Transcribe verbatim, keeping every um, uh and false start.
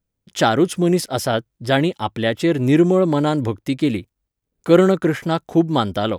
चारूच मनीस आसात, जांणी आपल्याचेर निर्मळ मनान भक्ती केली. कर्ण कृष्णाक खूब मानतालो.